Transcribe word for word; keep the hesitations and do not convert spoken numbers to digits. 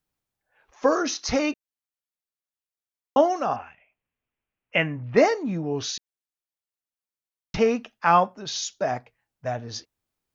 First take your own eye, and then you will see. Take out the speck that is